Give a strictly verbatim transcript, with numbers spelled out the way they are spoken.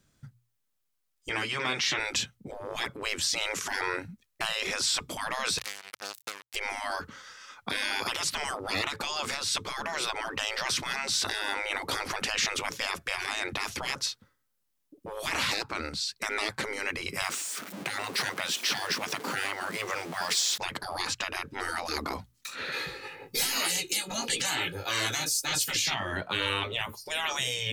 You know, you mentioned what we've seen from uh, his supporters, the more, uh, I guess the more radical of his supporters, the more dangerous ones, um, you know, confrontations with the F B I and death threats. What happens in that community if Donald Trump is charged with a crime or even worse, like arrested at Mar-a-Lago? Yeah, it, it won't be good. Uh, that's that's for sure. Um, you know, clearly